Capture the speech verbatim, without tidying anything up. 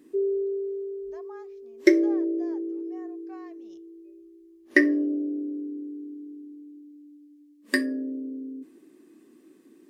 Домашний, ну да, да, двумя руками.